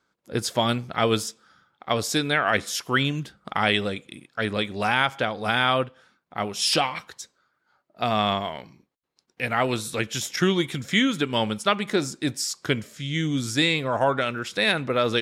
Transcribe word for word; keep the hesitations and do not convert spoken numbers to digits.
It's fun. I was I was sitting there. I screamed. I like I like laughed out loud. I was shocked. Um, and I was like just truly confused at moments. Not because it's confusing or hard to understand, but I was like,